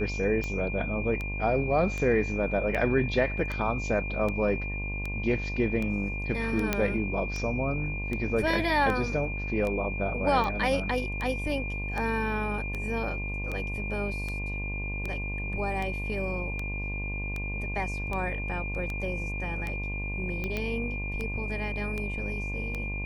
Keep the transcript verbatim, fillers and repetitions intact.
were serious about that, and I was like, I was serious about that. Like, I reject the concept of like gift giving to uh-huh. prove that you love someone, because like but, I, um, I just don't feel love that way. Well, I I, I, I think uh the like the most like what I feel the best part about birthdays is that like meeting people that I don't usually see.